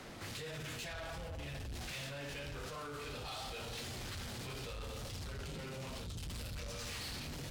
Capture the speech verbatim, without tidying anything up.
in California, and they've been referred to the hospital with the, they're the ones that